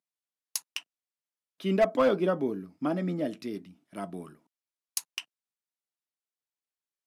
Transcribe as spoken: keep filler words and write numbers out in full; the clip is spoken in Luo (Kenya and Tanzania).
Kind apoyo gi rabolo, mane minyal tedi? Rabolo.